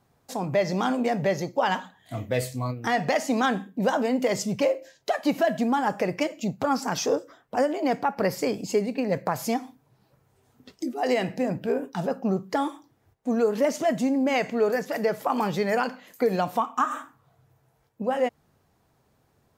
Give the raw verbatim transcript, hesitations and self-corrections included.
son baisman ou bien baiser quoi là? Un baisman. Un baisman. Il va venir t'expliquer. Toi, tu fais du mal à quelqu'un, tu prends sa chose, parce que lui n'est pas pressé. Il s'est dit qu'il est patient. Il va aller un peu, un peu, avec le temps, pour le respect d'une mère, pour le respect des femmes en général que l'enfant a. Il va aller